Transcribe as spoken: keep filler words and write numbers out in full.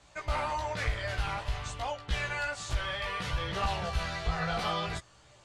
In the morning, I smoke and I sing. They gon' burn a hundred.